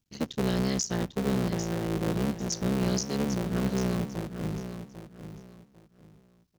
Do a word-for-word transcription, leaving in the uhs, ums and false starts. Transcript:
خیلی طولانی از سر طول رو نظری داریم، پس ما نیاز داریم با هم بزنیم.